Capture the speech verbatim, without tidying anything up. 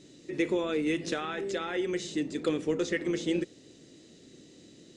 देखो ये चाय चाय मशीन फोटो स्टेट की मशीन